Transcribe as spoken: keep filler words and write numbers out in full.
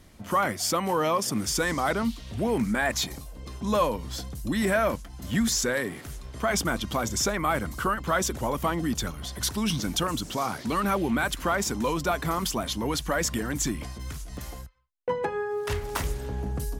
Price somewhere else on the same item? We'll match it. Lowe's, we help, you save. Price match applies to same item, current price at qualifying retailers. Exclusions and terms apply. Learn how we'll match price at lowes.com slash lowest price guarantee.